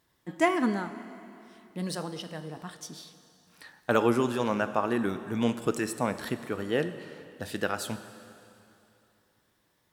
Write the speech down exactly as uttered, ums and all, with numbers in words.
interne, bien nous avons déjà perdu la partie. Alors aujourd'hui, on en a parlé, le, le monde protestant est très pluriel. La Fédération